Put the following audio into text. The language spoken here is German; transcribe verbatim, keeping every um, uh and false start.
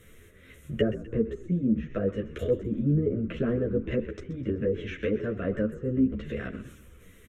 Das Pepsin spaltet Proteine in kleinere Peptide, welche später weiter zerlegt werden.